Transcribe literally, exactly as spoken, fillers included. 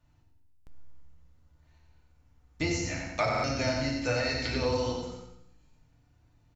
песня под ногами тает лед.